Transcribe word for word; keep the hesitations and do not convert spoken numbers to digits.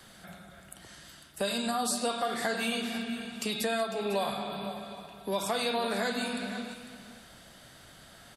فإن أصدق الحديث كتاب الله وخير الهدي